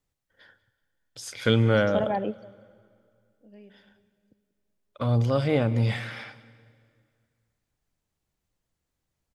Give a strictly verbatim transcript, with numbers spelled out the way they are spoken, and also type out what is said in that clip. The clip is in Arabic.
بس الفيلم بتتفرج على ايه غيره؟ آه، والله يعني